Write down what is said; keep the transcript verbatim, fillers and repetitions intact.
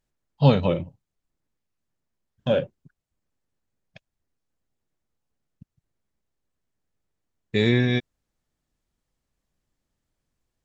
はいはい。はい。え